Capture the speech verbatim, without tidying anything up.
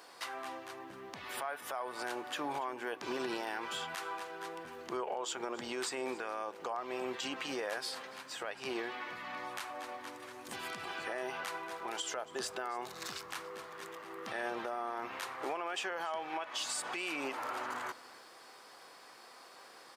five thousand two hundred milliamps. We're also going to be using the Garmin G P S. It's right here. Okay, I'm going to strap this down, and uh, we want to measure how much speed